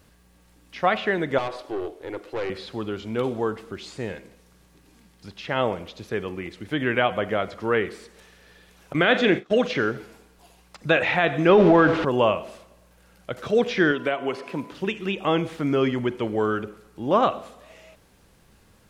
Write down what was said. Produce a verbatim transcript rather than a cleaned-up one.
Try sharing the gospel in a place where there's no word for sin. It's a challenge, to say the least. We figured it out by God's grace. Imagine a culture that had no word for love. A culture that was completely unfamiliar with the word love.